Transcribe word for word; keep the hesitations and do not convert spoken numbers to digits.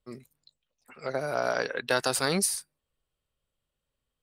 uh, data science.